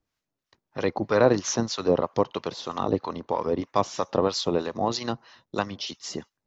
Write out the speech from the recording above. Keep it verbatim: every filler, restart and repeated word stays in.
Recuperare il senso del rapporto personale con i poveri passa attraverso l'elemosina, l'amicizia.